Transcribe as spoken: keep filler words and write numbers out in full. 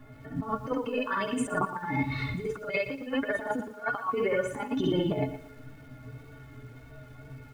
महत्व के आने की संभावना है, जिसको देखते हुए प्रशासन द्वारा काफी व्यवस्थाएं की गई है।